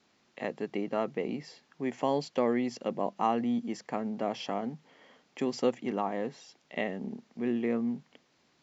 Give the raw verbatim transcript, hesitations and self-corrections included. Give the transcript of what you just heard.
at the database we found stories about Ali Iskandar Shah Joseph Elias and William